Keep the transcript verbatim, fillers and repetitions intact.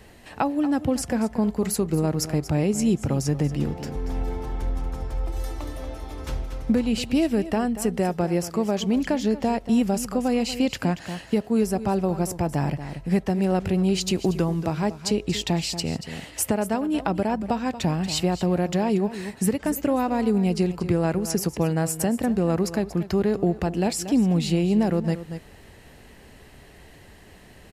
агульнапольскага конкурсу беларускай паэзіі і прозы дэбют. Былі śpiewy, танцы, ды абавязкова жменька жыта і васковая свечка, якую запальваў гаспадар. Гэта мела прынесці ў дом багацце і шчасце. Старадаўні абрад багача, свята ўраджаю, зрэканструавалі ў нядзельку беларусы супольна з Цэнтрам беларускай культуры ў Падляшскім музеі народнай